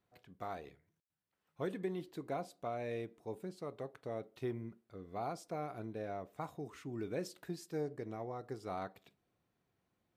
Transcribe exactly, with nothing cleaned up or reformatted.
bei. Heute bin ich zu Gast bei Professor Doktor Tim Waaster an der Fachhochschule Westküste, genauer gesagt